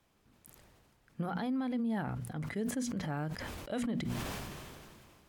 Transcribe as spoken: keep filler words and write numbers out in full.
Nur einmal im Jahr, am kürzesten Tag, öffnet die